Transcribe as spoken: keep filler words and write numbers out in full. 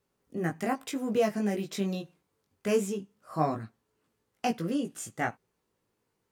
Натрапчиво бяха наричани тези хора. Ето ви и цитат.